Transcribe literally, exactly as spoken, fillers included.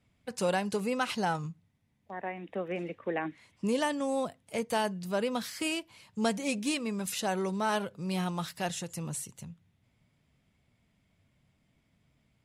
צהריים טובים אחלם. צהריים טובים לכולם. תני לנו את הדברים הכי מדאיגים, אם אפשר לומר, מהמחקר שאתם עשיתם.